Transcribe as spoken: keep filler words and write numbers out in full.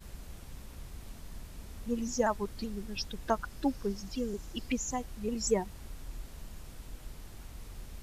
Нельзя вот именно, что так тупо сделать и писать нельзя.